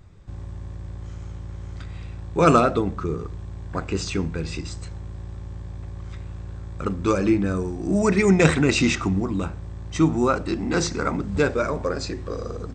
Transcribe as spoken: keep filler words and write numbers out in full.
Voilà, donc euh, ma question persiste. ردوا علينا ووريونا خنا شيشكم والله. شوفوا هاد الناس اللي راهم دافعوا برانسيب